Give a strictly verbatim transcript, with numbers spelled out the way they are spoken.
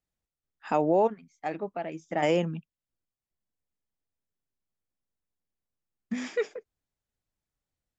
Jabones, algo para distraerme.